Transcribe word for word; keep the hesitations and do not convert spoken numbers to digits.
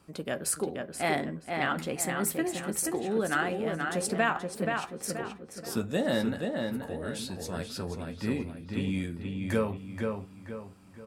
to go to school, go to school. And, and now Jason is finished, finished with school, with and I am and just about just about with school. school. So then, so then, of course, it's like, so what do you do? Do you, do you go go go?